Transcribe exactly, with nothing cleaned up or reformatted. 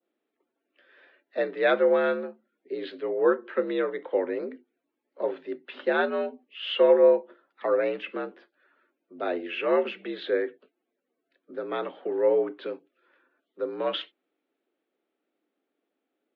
And the other one is the world premiere recording of the piano solo arrangement by Georges Bizet, the man who wrote the most